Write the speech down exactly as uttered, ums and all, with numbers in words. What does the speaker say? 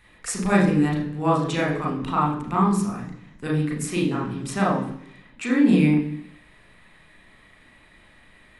Supposing that it was a joke on the part of the Barmecide, though he could see none himself, Drew knew